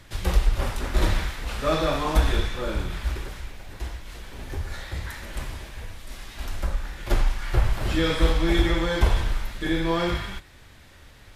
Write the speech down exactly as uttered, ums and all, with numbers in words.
Да, да, молодец, правильно. Чезов выигрывает три ноль.